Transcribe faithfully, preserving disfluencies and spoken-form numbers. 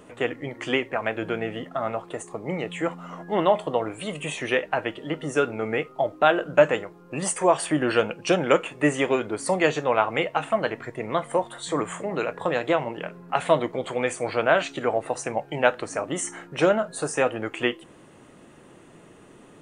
laquelle une clé permet de donner vie à un orchestre miniature, on entre dans le vif du sujet avec l'épisode nommé « En pâle bataillon ». L'histoire suit le jeune John Locke, désireux de s'engager dans l'armée afin d'aller prêter main forte sur le front de la Première Guerre mondiale. Afin de contourner son jeune âge, qui le rend forcément inapte au service, John se sert d'une clé